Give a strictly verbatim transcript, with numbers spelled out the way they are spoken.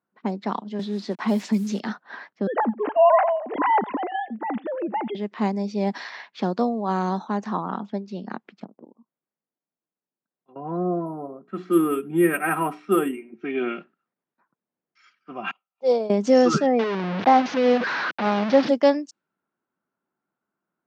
拍照，就是只拍风景啊，就就是拍那些小动物啊、花草啊、风景啊比较多。哦，就是你也爱好摄影，这个是吧？对，就是摄影，但是嗯，就是跟